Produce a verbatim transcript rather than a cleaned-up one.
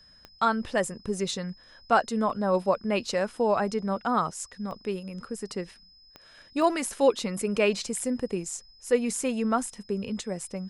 unpleasant position, but do not know of what nature, for I did not ask, not being inquisitive. Your misfortunes engaged his sympathies, so you see you must have been interesting.